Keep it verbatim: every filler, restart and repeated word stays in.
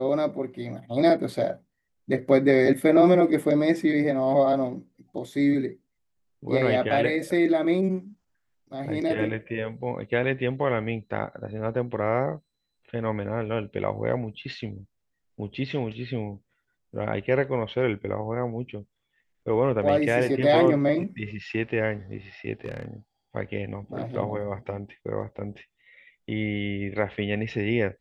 persona, porque imagínate, o sea, después de ver el fenómeno que fue Messi, yo dije, no, joda, no, imposible. Y Bueno, ahí hay que darle, aparece Lamine, hay que darle imagínate. tiempo, hay que darle tiempo a Lamine. Está, está haciendo una temporada fenomenal, ¿no? El pelado juega muchísimo, muchísimo, muchísimo. Pero hay que reconocer, el pelado juega mucho. Pero bueno, O también a hay que darle diecisiete años, tiempo, men. diecisiete años, diecisiete años. ¿Para qué no? Pues el pelado juega Imagínate. bastante, juega bastante. Y Rafinha ni se diga.